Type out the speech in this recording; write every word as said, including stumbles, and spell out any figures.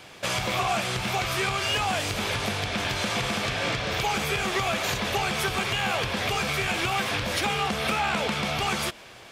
Fight, fight for your life. Fight for your rights. Fight to the now. Fight for your life. Cannot bow. Fight